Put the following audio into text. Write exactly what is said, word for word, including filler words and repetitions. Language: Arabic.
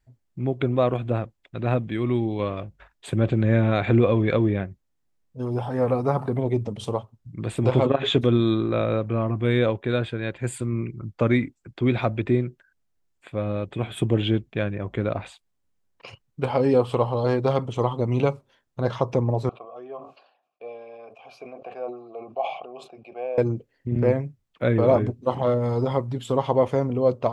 ممكن بقى اروح دهب. دهب بيقولوا آه، سمعت ان هي حلوه قوي قوي يعني. أيوة دي حقيقة، لا دهب جميلة جدا بصراحة. بس ما دهب تطرحش بال... آه، بالعربيه او كده، عشان يعني تحس ان الطريق طويل حبتين، فتروح سوبر جيت يعني او كده احسن. دي حقيقة بصراحة، هي دهب بصراحة جميلة. هناك حتى المناظر الطبيعية، آه، تحس إن أنت كده البحر وسط الجبال، امم. فاهم. ايوه فلا ايوه. بصراحة دهب دي بصراحة بقى، فاهم اللي هو أنت